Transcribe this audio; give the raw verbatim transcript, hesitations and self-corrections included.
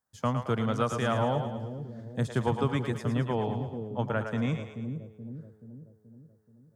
šom, ktorý ma zasiahol ešte v období, keď som nebol obratený.